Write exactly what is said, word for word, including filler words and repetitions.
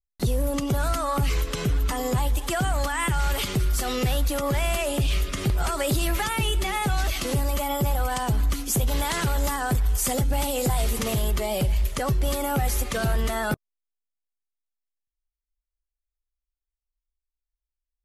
You know I like that you're wild, so make your way over here right now. We only got a little while, you're sticking out loud. Celebrate life with me, babe. Don't be in a rush to go now.